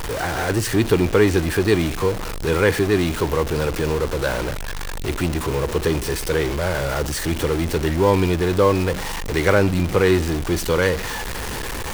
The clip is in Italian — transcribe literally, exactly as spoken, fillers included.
ha descritto l'impresa di Federico, del re Federico, proprio nella pianura padana, e quindi con una potenza estrema ha descritto la vita degli uomini e delle donne, le grandi imprese di questo re